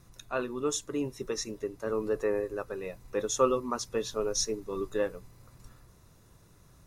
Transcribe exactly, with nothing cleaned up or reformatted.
Algunos príncipes intentaron detener la pelea, pero solo más personas se involucraron.